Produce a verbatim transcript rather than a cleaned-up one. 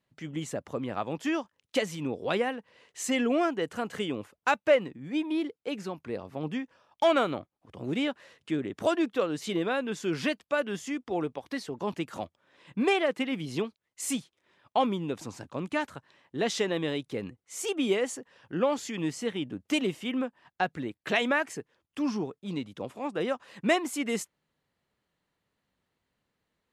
publie sa première aventure, Casino Royale, c'est loin d'être un triomphe. À peine huit mille exemplaires vendus en un an. Autant vous dire que les producteurs de cinéma ne se jettent pas dessus pour le porter sur grand écran. Mais la télévision, si. En mille neuf cent cinquante-quatre, la chaîne américaine C B S lance une série de téléfilms appelée Climax, toujours inédite en France d'ailleurs, même si des